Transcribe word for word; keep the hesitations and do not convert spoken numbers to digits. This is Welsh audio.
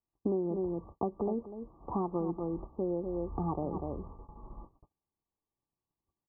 Nid, eglwys, cafwyd, sef, arw.